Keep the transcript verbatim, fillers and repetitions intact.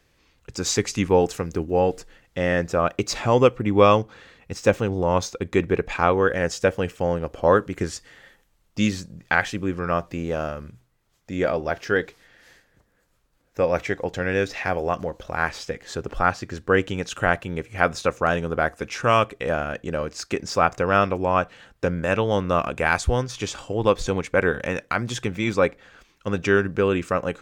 It's a sixty volt from DeWalt, and uh, it's held up pretty well. It's definitely lost a good bit of power, and it's definitely falling apart because these, actually, believe it or not, the um, the electric the electric alternatives have a lot more plastic. So the plastic is breaking, it's cracking. If you have the stuff riding on the back of the truck, uh, you know, it's getting slapped around a lot. The metal on the gas ones just hold up so much better. And I'm just confused, like, on the durability front, like,